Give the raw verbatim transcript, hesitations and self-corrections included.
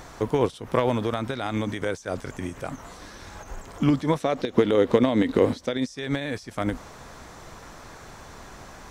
corso, provano durante l'anno diverse altre attività. L'ultimo fatto è quello economico, stare insieme si fanno